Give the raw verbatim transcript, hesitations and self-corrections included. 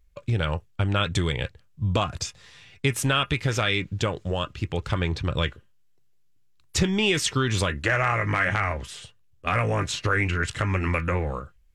you know, I'm not doing it. But it's not because I don't want people coming to my, like, to me, a Scrooge is like, get out of my house. I don't want strangers coming to my door.